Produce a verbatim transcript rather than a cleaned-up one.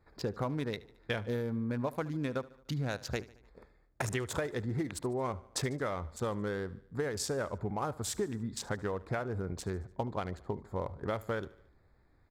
til at komme i dag. Ja. Øh, men hvorfor lige netop de her tre? Altså det er jo tre af de helt store tænkere, som øh, hver især og på meget forskellig vis har gjort kærligheden til omdrejningspunkt for i hvert fald